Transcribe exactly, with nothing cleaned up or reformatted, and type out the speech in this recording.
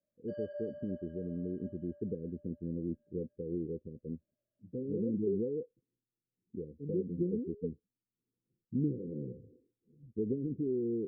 April fourteenth is when we introduce the dog attention in the week. That's how we will happen. We're going to do a roll. Yeah, dog attention. No. We're going to